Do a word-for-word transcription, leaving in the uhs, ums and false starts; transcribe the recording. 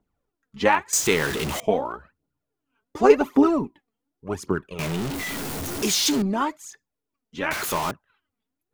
Jack stared in horror. "Play the flute," whispered Annie. "Is she nuts?" Jack thought.